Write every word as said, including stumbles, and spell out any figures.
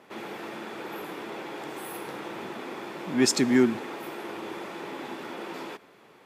vestibule.